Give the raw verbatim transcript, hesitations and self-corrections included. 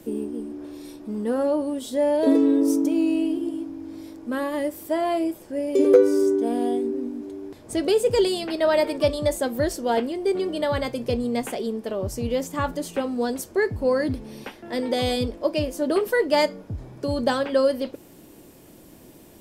in oceans deep, my faith will stand. So basically, yung ginawa natin kanina sa verse one, yun din yung ginawa natin kanina sa intro. So you just have to strum once per chord. And then, okay, so don't forget to download the